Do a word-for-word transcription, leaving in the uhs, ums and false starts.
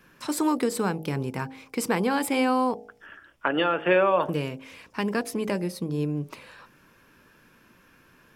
서승호 교수와 함께합니다. 교수님 안녕하세요. 안녕하세요. 네, 반갑습니다, 교수님.